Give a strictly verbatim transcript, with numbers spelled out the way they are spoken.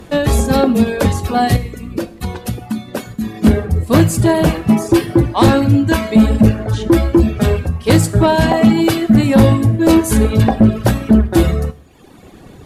Summer's play, footsteps on the beach, kissed by the open sea.